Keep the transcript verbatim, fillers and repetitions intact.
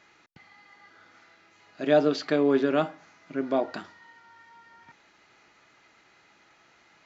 Рядовское озеро. Рыбалка.